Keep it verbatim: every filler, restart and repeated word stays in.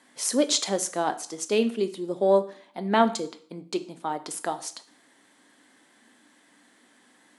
switched her skirts disdainfully through the hall, and mounted in dignified disgust.